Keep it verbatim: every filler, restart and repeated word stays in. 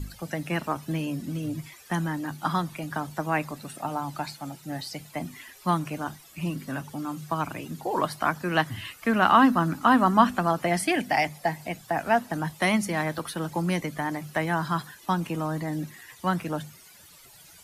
kuten kerrot, niin, niin tämän hankkeen kautta vaikutusala on kasvanut myös sitten vankilahenkilökunnan pariin. Kuulostaa kyllä, kyllä aivan, aivan mahtavalta ja siltä, että, että välttämättä ensiajatuksella, kun mietitään, että jaha, vankiloiden, vankiloista